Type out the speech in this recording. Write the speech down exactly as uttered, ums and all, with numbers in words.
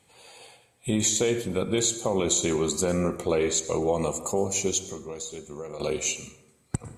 He stated that this policy was then replaced by one of cautious progressive revelation.